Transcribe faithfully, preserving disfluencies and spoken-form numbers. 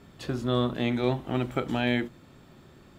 Tizna angle. I'm gonna put my